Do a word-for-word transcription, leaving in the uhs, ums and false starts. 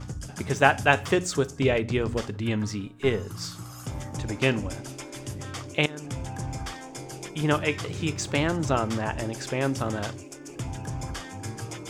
because that, that fits with the idea of what the D M Z is to begin with. And, you know, it, he expands on that and expands on that